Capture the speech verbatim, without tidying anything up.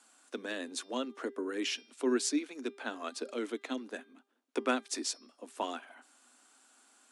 The man's one preparation for receiving the power to overcome them, the baptism of fire.